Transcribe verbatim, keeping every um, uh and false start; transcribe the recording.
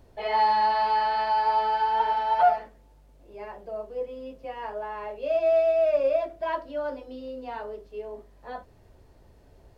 Я добрый человек, так он меня учил.